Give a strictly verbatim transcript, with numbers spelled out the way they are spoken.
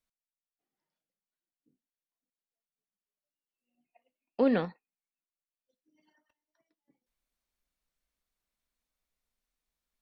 Uno.